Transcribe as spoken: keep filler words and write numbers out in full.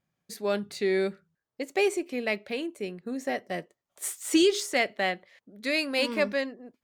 Just want to. It's basically like painting. Who said that? Siege said that. Doing makeup mm. and